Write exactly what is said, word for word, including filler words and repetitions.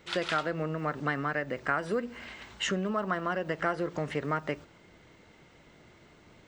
Că avem un număr mai mare de cazuri și un număr mai mare de cazuri confirmate.